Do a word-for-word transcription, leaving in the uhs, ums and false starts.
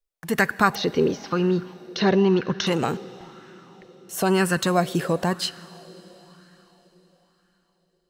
gdy tak patrzy tymi swoimi czarnymi oczyma. Sonia zaczęła chichotać,